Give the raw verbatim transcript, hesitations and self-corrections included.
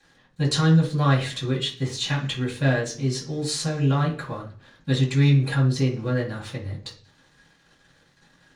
The time of life to which this chapter refers is also like one, that a dream comes in well enough in it.